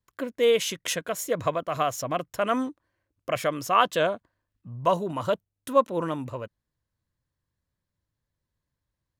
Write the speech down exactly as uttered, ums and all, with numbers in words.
कृते शिक्षकस्य भवतः समर्थनं, प्रशंसा च बहु महत्त्वपूर्णं भवति।